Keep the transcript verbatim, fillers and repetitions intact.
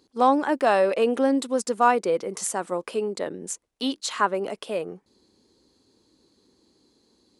Long ago, England was divided into several kingdoms, each having a king.